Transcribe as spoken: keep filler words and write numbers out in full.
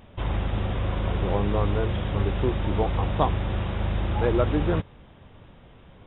L'environnement même, ce sont des choses qui vont ensemble. Mais la deuxième